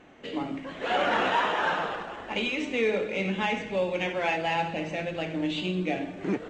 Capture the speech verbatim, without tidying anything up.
I used to, in high school, whenever I laughed, I sounded like a machine gun.